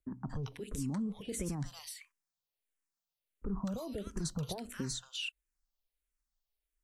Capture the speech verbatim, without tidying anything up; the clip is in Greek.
από εκεί που μόλις είχε περάσει. Προχωρώντας προς το βάθος,